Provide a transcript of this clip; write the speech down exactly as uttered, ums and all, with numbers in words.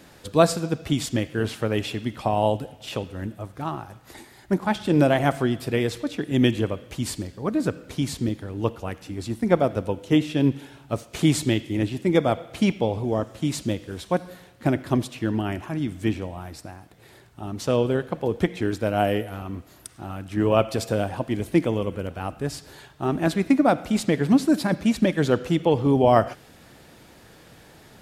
Blessed are the peacemakers, for they should be called children of God. And the question that I have for you today is, what's your image of a peacemaker? What does a peacemaker look like to you? As you think about the vocation of peacemaking, as you think about people who are peacemakers, what kind of comes to your mind? How do you visualize that? Um, so there are a couple of pictures that I um, uh, drew up just to help you to think a little bit about this. Um, as we think about peacemakers, most of the time peacemakers are people who are